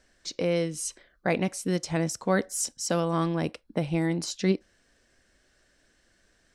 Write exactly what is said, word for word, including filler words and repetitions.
which is right next to the tennis courts. So along like the Heron Street.